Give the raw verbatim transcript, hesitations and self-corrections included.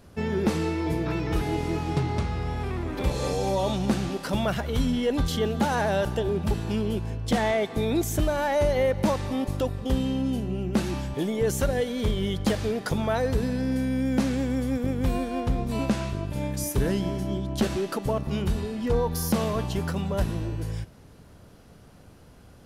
ขมายนเชียนบ้าตื่นบุกแจกสไนพดตุกเลียใส่จัดขมายใส่จัดขบดโยกซอชื่อขมาย